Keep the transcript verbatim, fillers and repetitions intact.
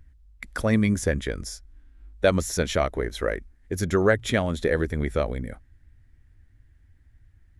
claiming sentience. That must have sent shockwaves, right? It's a direct challenge to everything we thought we knew.